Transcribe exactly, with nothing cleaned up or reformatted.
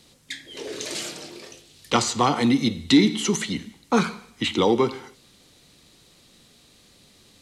Das war eine Idee zu viel. Ach. Ich glaube,